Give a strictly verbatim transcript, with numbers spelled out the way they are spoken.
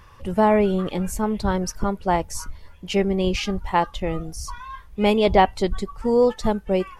varying and sometimes complex germination patterns, many adapted to cool, temperate